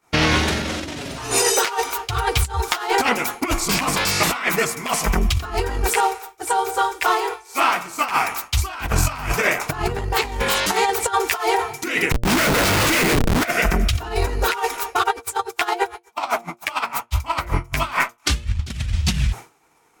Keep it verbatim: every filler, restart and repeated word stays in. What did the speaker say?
Time to put some hustle behind this muscle. Fire in my soul, my soul's on fire. Side to side, side to side, there. Fire in my hands, my hands on fire. Dig it, rip it, dig it, rip it. Fire in my heart, my heart's on fire. Heart and fire, heart and fire.